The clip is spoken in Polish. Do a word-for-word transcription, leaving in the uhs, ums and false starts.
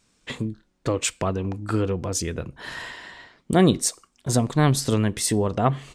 touchpadem grubas jeden. No nic, zamknąłem stronę P C Worda,